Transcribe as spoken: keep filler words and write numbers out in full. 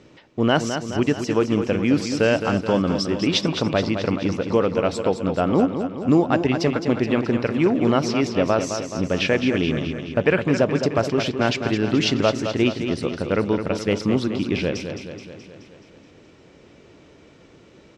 У нас, У нас будет сегодня интервью с Антоном Светличным, композитором из города Ростов-на-Дону. Ну, а перед тем, как мы перейдем к интервью, у нас есть для вас небольшое объявление. Во-первых, не забудьте послушать наш предыдущий двадцать третий эпизод, который был про связь музыки и жеста.